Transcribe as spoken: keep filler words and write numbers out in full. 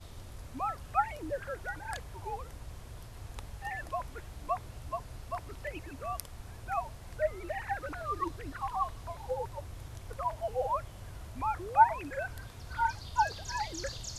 Maar